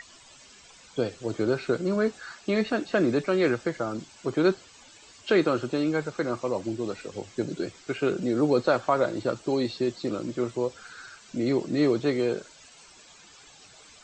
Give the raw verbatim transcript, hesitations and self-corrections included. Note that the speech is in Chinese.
对，我觉得是因为因为像像你的专业是非常，我觉得这一段时间应该是非常好找工作的时候，对不对？就是你如果再发展一下多一些技能，就是说你有你有这个